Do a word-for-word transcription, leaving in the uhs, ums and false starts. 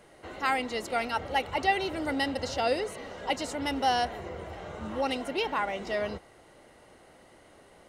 Power Rangers growing up, like I don't even remember the shows, I just remember wanting to be a Power Ranger. And